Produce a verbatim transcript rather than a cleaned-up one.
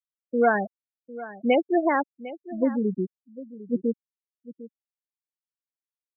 Right. Right. Next we have Next we have visibility, visibility, which is which is